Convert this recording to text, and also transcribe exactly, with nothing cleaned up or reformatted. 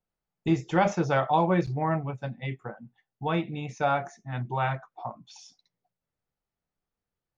These dresses are always worn with an apron, white knee socks, and black pumps.